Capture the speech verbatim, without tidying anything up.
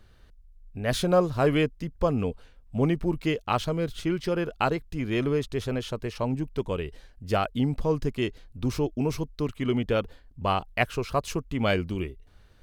National highway তিপ্পান্ন মণিপুরকে আসামের শিলচরের আরেকটি রেলওয়ে স্টেশনের সাথে সংযুক্ত করে, যা ইম্ফল থেকে দুশো ঊনসত্তর কিলোমিটার বা একশো সাতষট্টি মাইল দূরে।